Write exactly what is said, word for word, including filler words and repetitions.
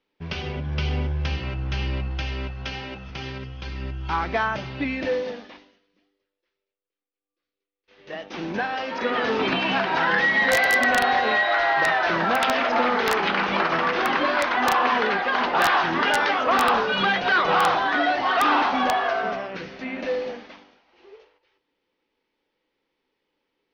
I got a feeling that tonight's gonna be a good night. That tonight's gonna be a good night. That tonight's gonna be a good night. I got a feeling.